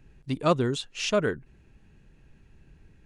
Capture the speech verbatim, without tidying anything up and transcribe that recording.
The others shuddered.